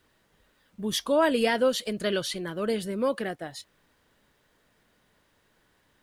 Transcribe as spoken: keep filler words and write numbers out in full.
Buscó aliados entre los senadores demócratas.